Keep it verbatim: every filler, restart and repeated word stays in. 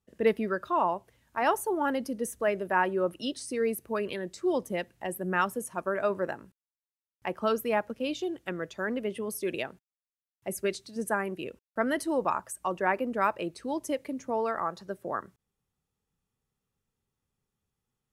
But if you recall, I also wanted to display the value of each series point in a tooltip as the mouse is hovered over them. I closed the application and returned to Visual Studio. I switched to Design View. From the toolbox, I'll drag and drop a tooltip controller onto the form.